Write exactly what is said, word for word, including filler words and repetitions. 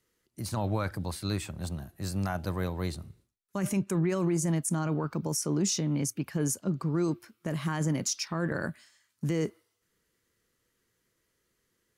It's not a workable solution, isn't it? Isn't that the real reason? Well, I think the real reason it's not a workable solution is because a group that has in its charter the